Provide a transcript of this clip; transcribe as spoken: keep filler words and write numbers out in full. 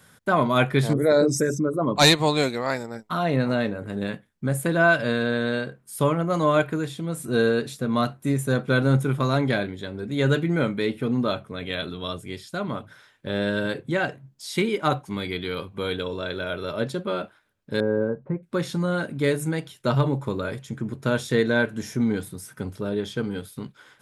Tamam, Yani arkadaşımız sıkıntı biraz etmez ama ayıp oluyor gibi, aynen aynen. aynen aynen hani mesela e, sonradan o arkadaşımız e, işte maddi sebeplerden ötürü falan gelmeyeceğim dedi. Ya da bilmiyorum, belki onun da aklına geldi, vazgeçti ama e, ya şey aklıma geliyor böyle olaylarda. Acaba e, tek başına gezmek daha mı kolay? Çünkü bu tarz şeyler düşünmüyorsun, sıkıntılar yaşamıyorsun.